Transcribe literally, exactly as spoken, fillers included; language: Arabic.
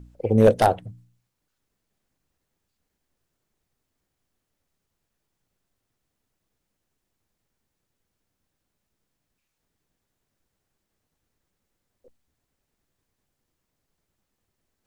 الأغنية بتاعته.